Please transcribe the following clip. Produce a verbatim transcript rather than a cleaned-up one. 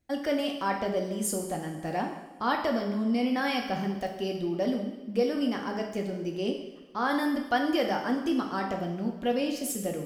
ನಾಲ್ಕನೇ ಆಟದಲ್ಲಿ ಸೋತ ನಂತರ, ಆಟವನ್ನು ನಿರ್ಣಾಯಕ ಹಂತಕ್ಕೆ ದೂಡಲು ಗೆಲುವಿನ ಅಗತ್ಯದೊಂದಿಗೆ ಆನಂದ್ ಪಂದ್ಯದ ಅಂತಿಮ ಆಟವನ್ನು ಪ್ರವೇಶಿಸಿದರು.